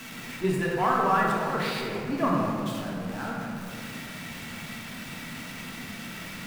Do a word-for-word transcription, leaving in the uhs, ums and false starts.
is that our lives are short. We don't know how much time we have.